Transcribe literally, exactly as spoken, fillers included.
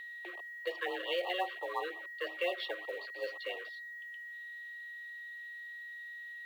ist eine reelle Form des Geldschöpfungssystems.